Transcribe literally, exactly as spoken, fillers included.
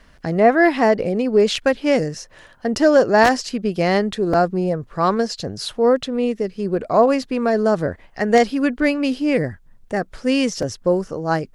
I never had any wish but his, until at last he began to love me and promised and swore to me that he would always be my lover and that he would bring me here. That pleased us both alike.